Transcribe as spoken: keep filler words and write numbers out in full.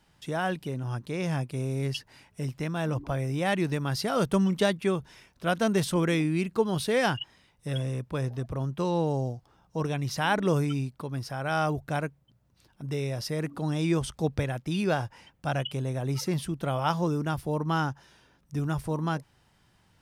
social que nos aqueja, que es el tema de los pagadiarios. Demasiado. Estos muchachos tratan de sobrevivir como sea. Eh, pues de pronto organizarlos y comenzar a buscar de hacer con ellos cooperativas para que legalicen su trabajo de una forma, de una forma